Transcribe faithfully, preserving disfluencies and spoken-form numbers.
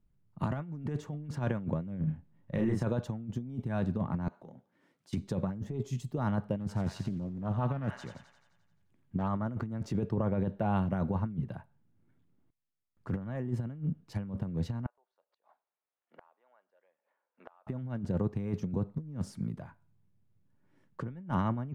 아람 군대 총사령관을 엘리사가 정중히 대하지도 않았고 직접 안수해 주지도 않았다는 사실이 너무나 화가 났지요. 나아만은 그냥 집에 돌아가겠다라고 합니다. 그러나 엘리사는 잘못한 것이 하나도 없었죠. 나병 환자를 나병 환자로 대해준 것뿐이었습니다. 그러면 나아만이